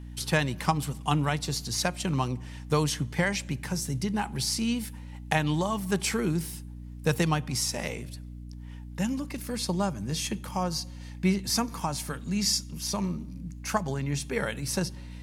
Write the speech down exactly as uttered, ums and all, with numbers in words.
Verse ten, he comes with unrighteous deception among those who perish because they did not receive and love the truth that they might be saved. Then look at verse eleven. This should cause be some cause for at least some trouble in your spirit. He says,